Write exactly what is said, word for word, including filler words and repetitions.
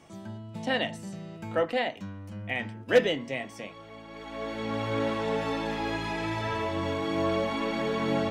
tennis, croquet, and ribbon dancing.